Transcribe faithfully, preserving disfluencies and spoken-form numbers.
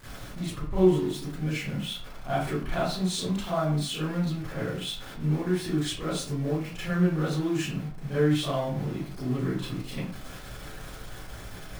these proposals to the commissioners, after passing some time in sermons and prayers, in order to express the more determined resolution very solemnly delivered to the king.